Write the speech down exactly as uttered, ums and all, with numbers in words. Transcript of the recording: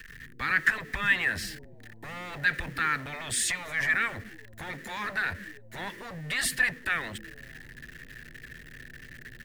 Para campanhas, o deputado Lucilvio Girão concorda com o distritão.